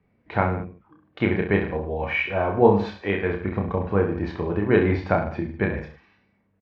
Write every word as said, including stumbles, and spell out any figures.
can give it a bit of a wash. Uh, once it has become completely discoloured, it really is time to bin it.